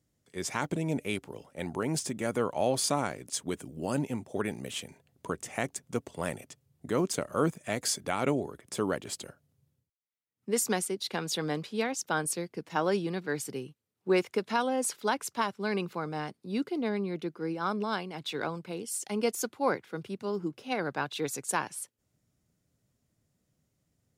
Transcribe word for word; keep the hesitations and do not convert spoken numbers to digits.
is happening in April and brings together all sides with one important mission: protect the planet. Go to earth x dot org to register. This message comes from N P R sponsor Capella University. With Capella's FlexPath learning format, you can earn your degree online at your own pace and get support from people who care about your success.